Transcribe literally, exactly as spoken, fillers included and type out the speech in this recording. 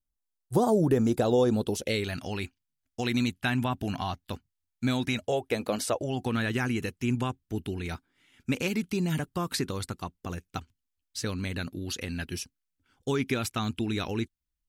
Vaude, mikä loimotus eilen oli. Oli nimittäin vapun aatto. Me oltiin Oken kanssa ulkona ja jäljitettiin vapputulia. Me ehdittiin nähdä kaksitoista kappaletta. Se on meidän uusi ennätys. Oikeastaan tulia oli